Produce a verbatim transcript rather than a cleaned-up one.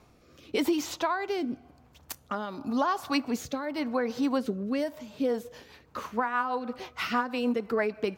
is he started, um, last week we started where he was with his crowd having the great big